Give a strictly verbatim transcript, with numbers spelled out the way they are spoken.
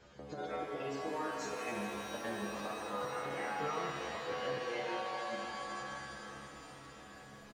The esports and and uh,